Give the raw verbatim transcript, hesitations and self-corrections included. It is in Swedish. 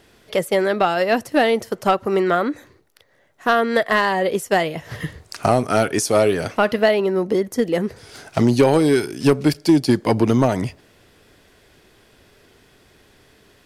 Senare bara, jag har tyvärr inte fått tag på min man. Han är i Sverige. Han är i Sverige. Har tyvärr ingen mobil tydligen. Ja, men jag, har ju, jag bytte ju typ abonnemang.